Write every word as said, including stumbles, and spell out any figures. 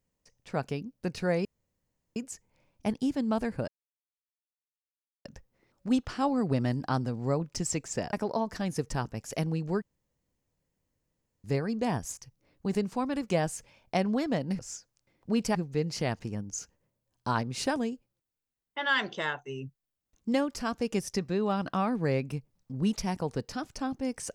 trucking, the trades, and even motherhood. We power women on the road to success, tackle all kinds of topics, and we work very best with informative guests and women we have been champions. I'm Shelley. And I'm Kathy. No topic is taboo on our rig. We tackle the tough topics